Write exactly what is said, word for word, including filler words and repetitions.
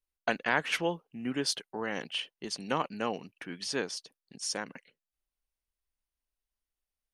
An actual nudist ranch is not known to exist in Samak.